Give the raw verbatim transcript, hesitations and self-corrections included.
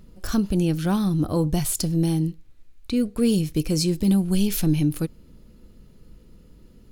company of Ram, O best of men? Do you grieve because you've been away from him for